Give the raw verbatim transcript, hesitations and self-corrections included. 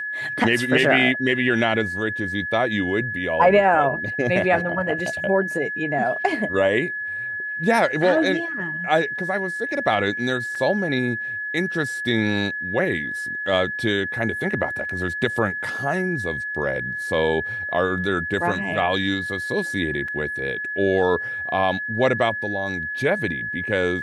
maybe maybe sure. maybe you're not as rich as you thought you would be. All I know. Maybe I'm the one that just hoards it, you know. Right? Yeah. Well, oh, and yeah. I because I was thinking about it, and there's so many interesting ways uh, to kind of think about that, because there's different kinds of bread. So are there different right. values associated with it? Or um, what about the longevity? Because